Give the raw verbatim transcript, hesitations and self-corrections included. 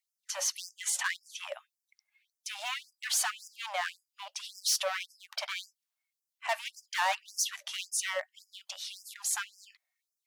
to speak this time with you. Do you or someone you know need to hear your story today? Have you been diagnosed with cancer and need to hear from someone?